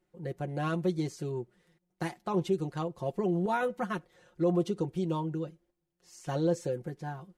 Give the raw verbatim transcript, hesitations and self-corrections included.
ในพระนามพระเยซูแตะต้องชีวิตของเขาขอพระองค์วางพระหัตถ์ลงบนชีวิตของพี่น้องด้วยสรรเสริญพระเจ้า